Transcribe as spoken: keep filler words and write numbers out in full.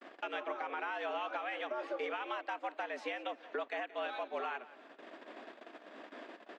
A nuestro camarada Diosdado Cabello y vamos a estar fortaleciendo lo que es el poder popular.